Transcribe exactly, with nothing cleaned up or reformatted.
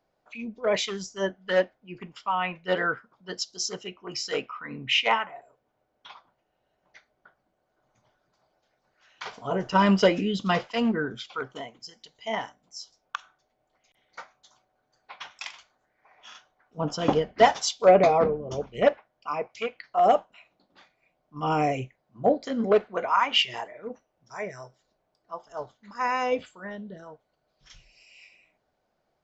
few brushes that, that you can find that are that specifically say cream shadow. A lot of times I use my fingers for things. It depends. Once I get that spread out a little bit, I pick up my Molten Liquid Eyeshadow by Elf. Elf, Elf, my friend Elf.